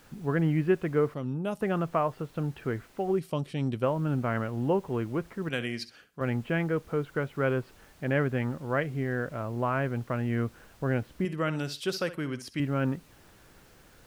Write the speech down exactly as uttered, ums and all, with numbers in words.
We're going to use it to go from nothing on the file system to a fully functioning development environment locally with Kubernetes, running Django, Postgres, Redis, and everything right here uh, live in front of you. We're going to speed run this just like we would speed run